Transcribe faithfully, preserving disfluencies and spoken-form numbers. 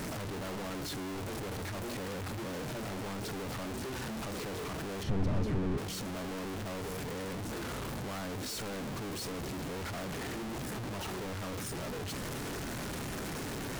uh, did I want to work in healthcare, but I wanted to work on healthcare populations. I was really interested in minority health and why certain groups of people had much poor health than others.